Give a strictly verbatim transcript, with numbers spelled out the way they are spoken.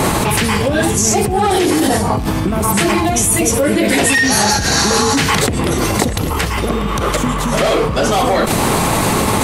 Six one. Six birthday present. Oh, that's not work.